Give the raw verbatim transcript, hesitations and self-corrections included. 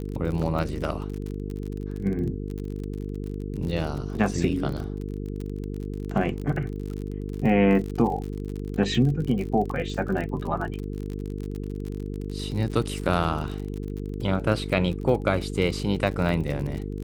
これも同じだわ。うん。じゃあ、じゃあ次かな。はい。えーっと、じゃあ死ぬときに後悔したくないことは何？死ぬときか。いや、確かに後悔して死にたくないんだよね。